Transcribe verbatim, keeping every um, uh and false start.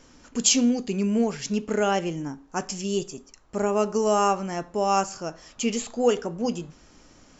Почему ты не можешь неправильно ответить? Правоглавная Пасха через сколько будет?